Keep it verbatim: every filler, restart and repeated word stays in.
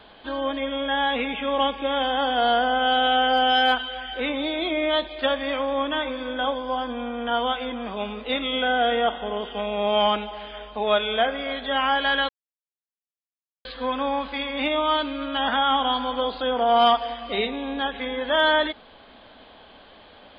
دون الله شركاء إن يتبعون إلا الظن وإن هم إلا يخرصون هو الذي جعل لكم تسكنوا فيه والنهار مبصرا إن في ذلك